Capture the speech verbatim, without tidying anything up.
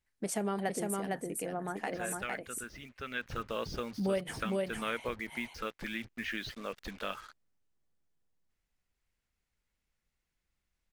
me llama la atención, la atención, así que vamos a dejar, vamos a dejar eso. Das Internet hat außer uns bueno, das gesamte bueno. Neubaugebiet Satellitenschüsseln auf dem Dach.